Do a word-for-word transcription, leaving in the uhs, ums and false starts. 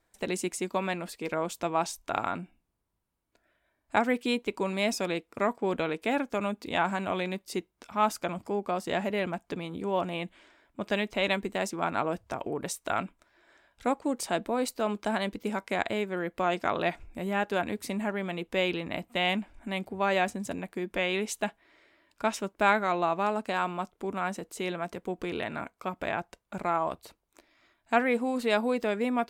siksi komennuskirousta vastaan. Harry kiitti, kun mies oli, Rockwood oli kertonut, ja hän oli nyt sitten haaskanut kuukausia hedelmättömiin juoniin, mutta nyt heidän pitäisi vain aloittaa uudestaan. Rockwood sai poistua, mutta hänen piti hakea Avery paikalle, ja jäätyään yksin Harry meni peilin eteen. Hänen kuvaajaisensa näkyi peilistä. Kasvot pääkallaa valkeammat, punaiset silmät ja pupilleina kapeat raot. Harry huusi ja huitoi vimmat